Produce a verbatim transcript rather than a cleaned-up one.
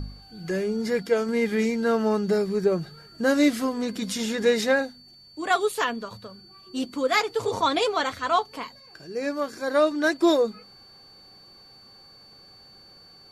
در اینجا کمی رینا مانده بودم. نمیفهمی که چی شده شه؟ او را غصه انداختم. این پدر تو خو خانه ما را خراب کرد. کله ما خراب نکن.